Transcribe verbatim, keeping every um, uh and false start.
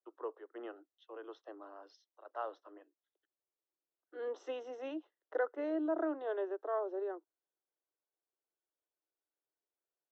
tu propia opinión sobre los temas tratados también. Mm, sí, sí, sí. Creo que las reuniones de trabajo serían